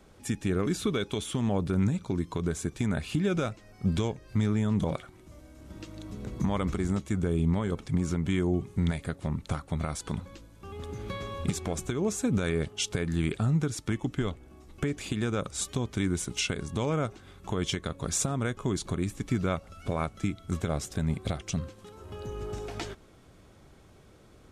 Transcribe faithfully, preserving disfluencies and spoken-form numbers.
Citirali su da je to suma od nekoliko desetina hiljada do milion dolara. Moram priznati da je i moj optimizam bio u nekakvom takvom rasponu. Ispostavilo se da je štedljivi Anders prikupio pet hiljada sto trideset šest dolara koje će, kako je sam rekao, iskoristiti da plati zdravstveni račun.